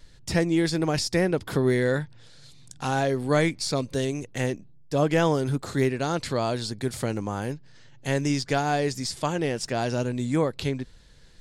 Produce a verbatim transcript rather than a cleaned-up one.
ten years into my stand-up career, I write something, and Doug Ellen, who created Entourage, is a good friend of mine, and these guys, these finance guys out of New York came to